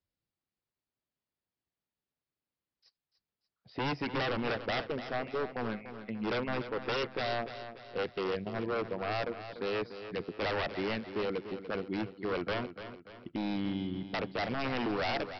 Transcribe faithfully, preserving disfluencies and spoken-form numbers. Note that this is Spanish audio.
Sí, sí, claro, mira, estaba pensando como en, en ir a una discoteca, eh, pedirnos algo de tomar, no sé si les gusta el aguardiente o les gusta el whisky o el ron, y parcharnos en el lugar